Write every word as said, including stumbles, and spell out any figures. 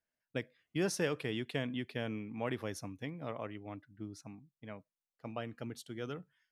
Like you just say, okay, you can you can modify something, or, or you want to do some, you know, combine commits together.